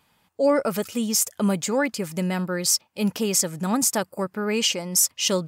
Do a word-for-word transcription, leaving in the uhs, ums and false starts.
or of at least a majority of the members in case of non-stock corporations shall